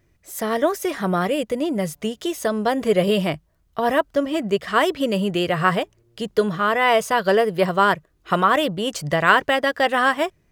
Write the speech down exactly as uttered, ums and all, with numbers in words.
सालों से हमारे इतने नज़दीकी संबंध रहे हैं और अब तुम्हें दिखाई भी नहीं दे रहा है कि तुम्हारा ऐसा गलत व्यवहार हमारे बीच दरार पैदा कर रहा है?